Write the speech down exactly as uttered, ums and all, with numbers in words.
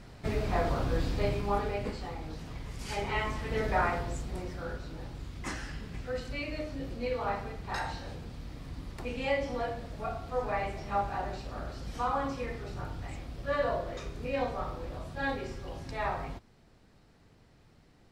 Co-workers that you want to make a change and ask for their guidance and encouragement. Pursue this new life with passion. Begin to look for ways to help others first. Volunteer for something. Little League, Meals on Wheels, Sunday School, Scouting.